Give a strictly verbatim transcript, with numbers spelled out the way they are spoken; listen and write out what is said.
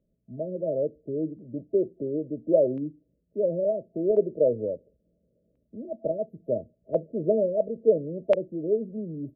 Margarete Coelho, do P T, do Piauí, que é relatora do projeto. Na prática, a decisão abre caminho para que o ex-ministro